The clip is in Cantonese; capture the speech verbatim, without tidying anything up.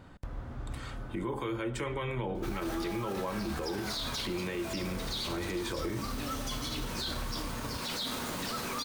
如果佢喺將軍澳銀影路揾唔到便利店買汽水，